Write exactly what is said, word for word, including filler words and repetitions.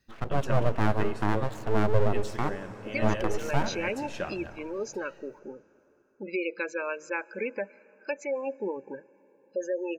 Instagram, начальник и двинулась на кухню. Дверь оказалась закрыта, хотя и не плотно. За ней